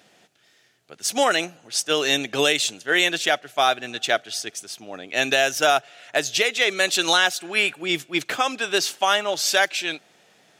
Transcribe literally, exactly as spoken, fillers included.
But this morning, we're still in Galatians, very end of chapter five and into chapter six this morning. And as uh, as J J mentioned last week, we've we've come to this final section